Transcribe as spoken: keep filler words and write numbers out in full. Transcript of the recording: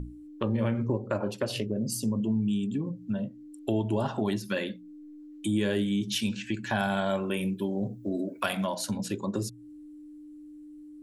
Então minha mãe me colocava de castigando em cima do milho, né? Ou do arroz, velho. E aí tinha que ficar lendo o Pai Nosso não sei quantas vezes.